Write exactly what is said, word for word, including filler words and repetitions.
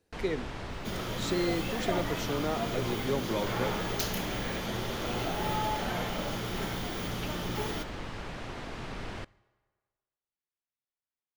Che se tu sei una persona, ad esempio un blog,